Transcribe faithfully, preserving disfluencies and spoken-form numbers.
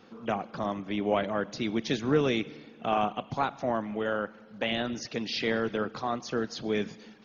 dot com, V Y R T, which is really uh, a platform where bands can share their concerts with